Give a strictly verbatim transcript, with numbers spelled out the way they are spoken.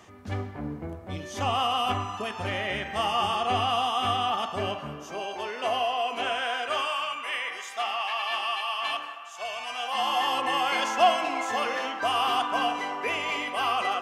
Il sacco è preparato, sull'omero mi sta. Sono un uomo e son soldato, viva la